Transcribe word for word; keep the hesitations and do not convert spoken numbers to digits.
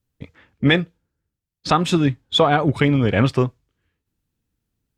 Men samtidig så er ukrainerne et andet sted.